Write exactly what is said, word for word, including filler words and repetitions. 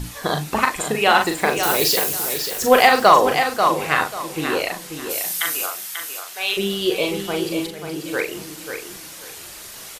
Back to the art of transformation. So whatever goal, whatever goal you have for the year, the year and beyond, and beyond. Maybe in twenty twenty-three,